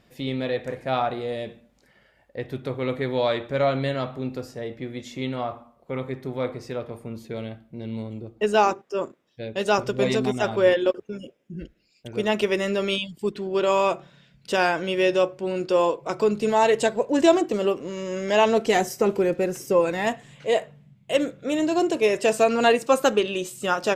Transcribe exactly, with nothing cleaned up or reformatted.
effimere, precarie e tutto quello che vuoi, però almeno appunto sei più vicino a quello che tu vuoi che sia la tua funzione nel mondo. Esatto, Cioè, esatto, vuoi penso che sia emanare. quello. Quindi, mhm. Quindi Esatto. anche vedendomi in futuro, cioè mi vedo appunto a continuare, cioè qu- ultimamente me lo- mm, me l'hanno chiesto alcune persone e, e mi rendo conto che cioè, sta dando una risposta bellissima, cioè